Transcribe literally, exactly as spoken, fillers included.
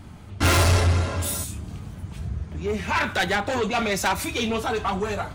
Y es harta ya, todos los días me desafía y no sale para afuera.